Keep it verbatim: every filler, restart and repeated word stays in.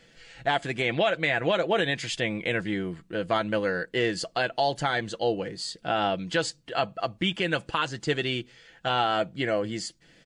after the game. What man, what what an interesting interview Von Miller is at all times, always. Um, just a, a beacon of positivity. Uh, you know, he's